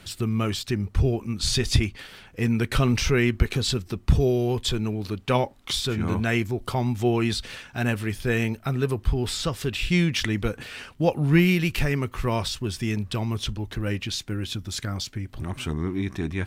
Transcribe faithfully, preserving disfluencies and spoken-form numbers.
It's the most important city in the country because of the port and all the docks and sure. the naval convoys and everything. And Liverpool suffered hugely. But what really came across was the indomitable, courageous spirit of the Scouse people. Absolutely, it did, yeah.